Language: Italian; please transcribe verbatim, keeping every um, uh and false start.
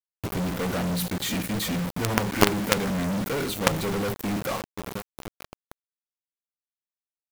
quindi programmi specifici, devono prioritariamente svolgere l'attività